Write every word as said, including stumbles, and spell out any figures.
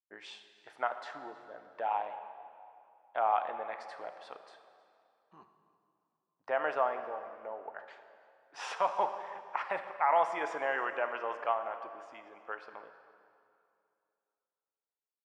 There's, if not two of them, die uh, in the next two episodes. Hmm. Demerzel ain't going nowhere. So I, I don't see a scenario where Demerzel's gone after the season, personally.